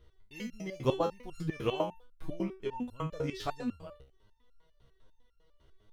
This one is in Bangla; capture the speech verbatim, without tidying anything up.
এই দিনে গবাদি পশুদের রং, ফুল এবং ঘণ্টা দিয়ে সাজানো হয়।